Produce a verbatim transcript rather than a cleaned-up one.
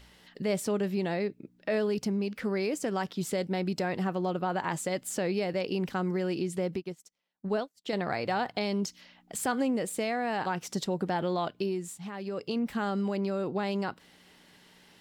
they're sort of, you know, early to mid-career. So like you said, maybe don't have a lot of other assets. So yeah, their income really is their biggest wealth generator. And something that Sarah likes to talk about a lot is how your income, when you're weighing up